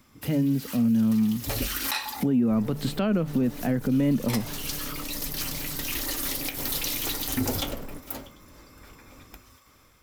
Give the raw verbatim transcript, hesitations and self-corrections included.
Depends on um where you are, but to start off with, I recommend oh